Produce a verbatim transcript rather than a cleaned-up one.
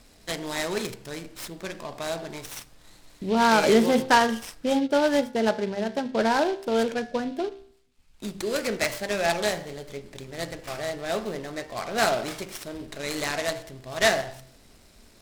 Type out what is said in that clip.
de nuevo y estoy súper copada con eso. Wow, eh, ¿les estás viendo desde la primera temporada todo el recuento? Y tuve que empezar a verla desde la tre- primera temporada de nuevo porque no me acordaba, viste que son re largas las temporadas.